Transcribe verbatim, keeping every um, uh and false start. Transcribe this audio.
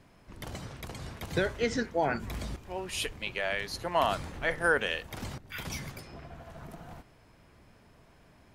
There isn't one. Bullshit me, guys. Come on. I heard it.